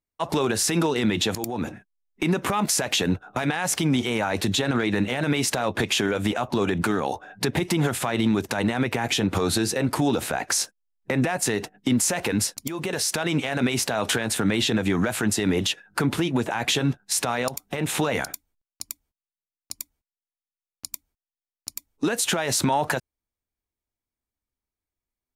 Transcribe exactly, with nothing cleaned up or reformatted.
Upload a single image of a woman. In the prompt section, I'm asking the A I to generate an anime-style picture of the uploaded girl, depicting her fighting with dynamic action poses and cool effects. And that's it. In seconds, you'll get a stunning anime-style transformation of your reference image, complete with action, style, and flair. Let's try a small